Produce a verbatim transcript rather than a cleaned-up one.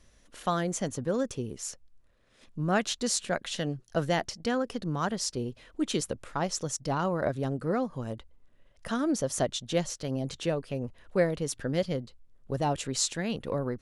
fine sensibilities. Much destruction of that delicate modesty which is the priceless dower of young girlhood comes of such jesting and joking where it is permitted, without restraint or reproach.